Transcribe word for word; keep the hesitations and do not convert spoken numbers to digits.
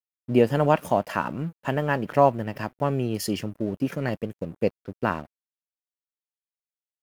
เดี๋ยวธนวัฒน์ขอถามพนักงานอีกรอบหนึ่งนะครับว่ามีสีชมพูที่ข้างในเป็นขนเป็ดหรือเปล่า